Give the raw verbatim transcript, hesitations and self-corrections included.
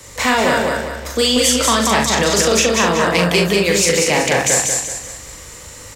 Power. Please contact Nova Scotia Power and give them your civic address.